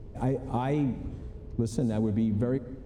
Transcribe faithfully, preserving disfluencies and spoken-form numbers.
I, I listen, I would be very